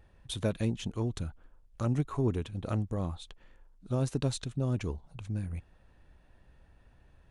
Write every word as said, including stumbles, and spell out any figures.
of that ancient altar, unrecorded and unbrassed, lies the dust of Nigel and of Mary.